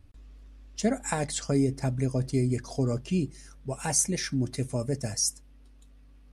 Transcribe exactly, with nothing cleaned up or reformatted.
چرا عکسهای تبلیغاتی یک خوراکی با اصلش متفاوت است؟